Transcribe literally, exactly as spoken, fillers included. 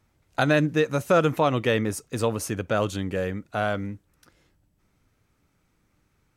And then the, the third and final game is is obviously the Belgian game. Um,